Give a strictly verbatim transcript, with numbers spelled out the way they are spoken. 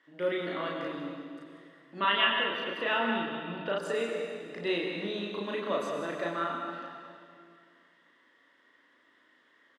Doreen Allen má nějakou speciální mutaci, kdy umí komunikovat s laserkama